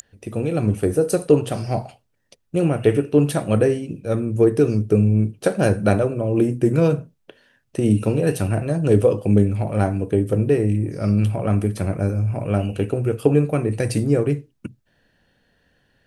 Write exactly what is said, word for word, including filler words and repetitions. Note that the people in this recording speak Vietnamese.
thì có nghĩa là mình phải rất rất tôn trọng họ. Nhưng mà cái việc tôn trọng ở đây ừm, với từng từng chắc là đàn ông nó lý tính hơn. Thì có nghĩa là chẳng hạn nhé, người vợ của mình họ làm một cái vấn đề, ừm, họ làm việc chẳng hạn là họ làm một cái công việc không liên quan đến tài chính nhiều đi,